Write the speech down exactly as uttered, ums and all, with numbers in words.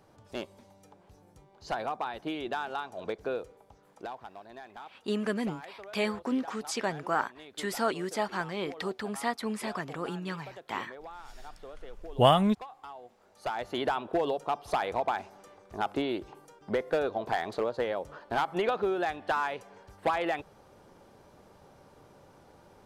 임금은 대호군 구치관과 주서 유자황을 도통사 종사관으로 임명하였다. 왕